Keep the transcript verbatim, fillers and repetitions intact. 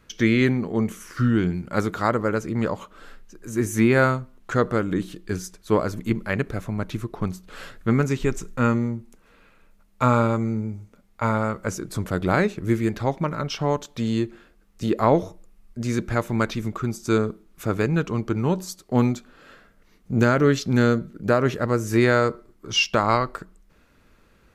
stehen und fühlen. Also gerade, weil das eben ja auch sehr körperlich ist. So, also eben eine performative Kunst. Wenn man sich jetzt ähm, ähm, äh, also zum Vergleich Vivian Tauchmann anschaut, die, die auch diese performativen Künste verwendet und benutzt und dadurch eine, dadurch aber sehr stark